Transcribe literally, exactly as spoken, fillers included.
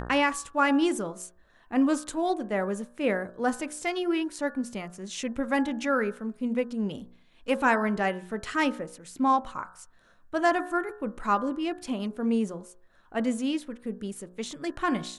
I asked why measles, and was told that there was a fear lest extenuating circumstances should prevent a jury from convicting me if I were indicted for typhus or smallpox, but that a verdict would probably be obtained for measles, a disease which could be sufficiently punished